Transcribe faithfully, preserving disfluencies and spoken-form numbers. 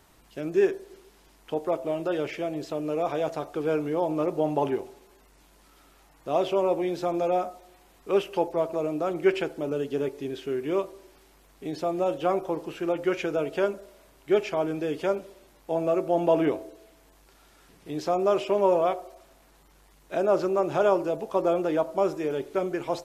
Kendi topraklarında yaşayan insanlara hayat hakkı vermiyor, onları bombalıyor. Daha sonra bu insanlara öz topraklarından göç etmeleri gerektiğini söylüyor. İnsanlar can korkusuyla göç ederken, göç halindeyken onları bombalıyor. İnsanlar son olarak en azından herhalde bu kadarını da yapmaz diyerekten bir hasta